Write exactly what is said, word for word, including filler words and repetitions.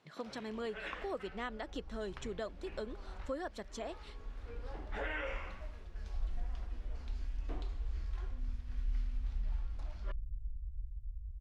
không trăm hai mươi, Quốc hội Việt Nam đã kịp thời chủ động thích ứng, phối hợp chặt chẽ